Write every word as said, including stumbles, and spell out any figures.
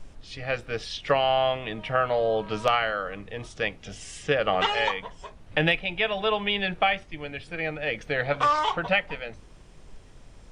she has this strong internal desire and instinct to sit on eggs. And they can get a little mean and feisty when they're sitting on the eggs. They have this protective instinct.